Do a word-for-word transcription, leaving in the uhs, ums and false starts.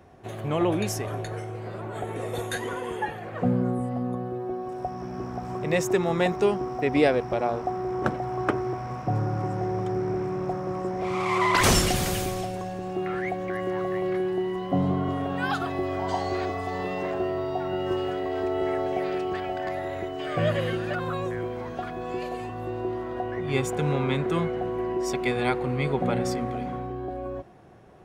No lo hice. En este momento debí haber parado. Y este momento se quedará conmigo para siempre.